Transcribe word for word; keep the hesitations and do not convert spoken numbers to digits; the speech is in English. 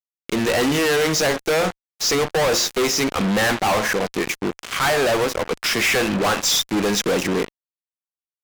In the engineering sector, Singapore is facing a manpower shortage with high levels of attrition once students graduate.